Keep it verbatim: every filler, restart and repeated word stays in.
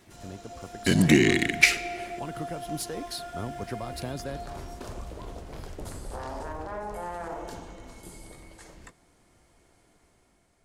to make the perfect engage. Want to cook up some steaks? Well, ButcherBox has that.